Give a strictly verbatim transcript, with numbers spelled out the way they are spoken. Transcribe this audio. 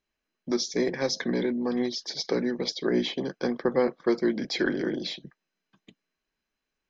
The state has committed monies to study restoration and prevent further deterioration.